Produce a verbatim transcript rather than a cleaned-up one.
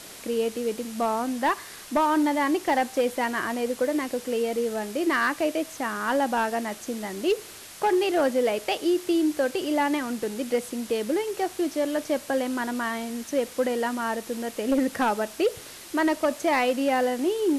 Creativity బాగుందా బాగున్నదా అని ఖరాబ్ చేశానా అనేది కూడా నాకు క్లియర్ ఇవ్వండి. నాకైతే చాలా బాగా నచ్చిందండి. కొన్ని రోజులైతే ఈ థీమ్ తోటి ఇలానే ఉంటుంది డ్రెస్సింగ్ టేబుల్. ఇంకా ఫ్యూచర్లో చెప్పలేం, మన మైండ్స్ ఎప్పుడు ఎలా మారుతుందో తెలియదు కాబట్టి మనకు వచ్చే ఐడియాలని